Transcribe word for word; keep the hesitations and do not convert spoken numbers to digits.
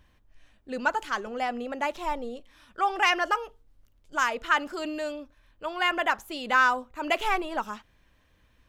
หรือมาตรฐานโรงแรมนี้มันได้แค่นี้โรงแรมเราต้องหลายพันคืนนึงโรงแรมระดับสี่ดาวทำได้แค่นี้เหรอคะ